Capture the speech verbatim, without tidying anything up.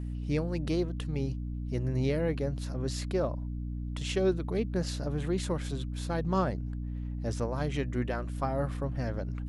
He only gave it to me in the arrogance of his skill, to show the greatness of his resources beside mine, as Elijah drew down fire from heaven.